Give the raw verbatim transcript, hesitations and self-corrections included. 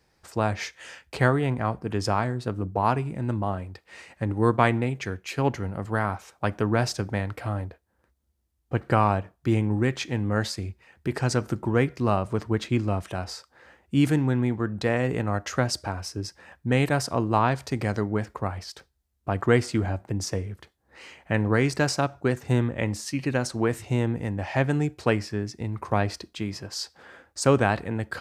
flesh, carrying out the desires of the body and the mind, and were by nature children of wrath, like the rest of mankind. But God, being rich in mercy, because of the great love with which he loved us, even when we were dead in our trespasses, made us alive together with Christ. By grace you have been saved, and raised us up with him and seated us with him in the heavenly places in Christ Jesus, so that in the